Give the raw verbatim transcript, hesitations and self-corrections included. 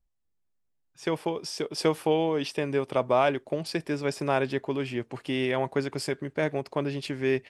Se eu for, se eu, se eu for estender o trabalho, com certeza vai ser na área de ecologia, porque é uma coisa que eu sempre me pergunto quando a gente vê